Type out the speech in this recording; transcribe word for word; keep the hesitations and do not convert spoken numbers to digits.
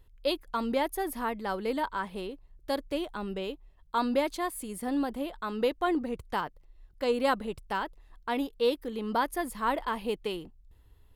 एक आंब्याचं झाड लावलेलं आहे तर ते आंबे आंब्याच्या सीझनमध्ये आंबे पण भेटतात कैऱ्या भेटतात आणि एक लिंबाचं झाड आहे ते